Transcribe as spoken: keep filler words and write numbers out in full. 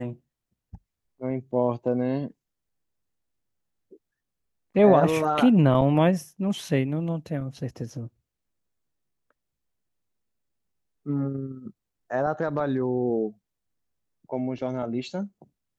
Não importa, né? Eu acho que Ela, não, mas não sei, não, não tenho certeza. hum, ela trabalhou como jornalista.